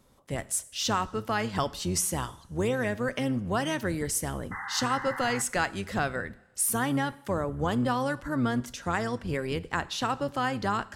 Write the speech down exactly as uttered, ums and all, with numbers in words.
fits. Shopify helps you sell. Wherever and whatever you're selling, Shopify's got you covered. Sign up for a one dollar per month trial period at shopify dot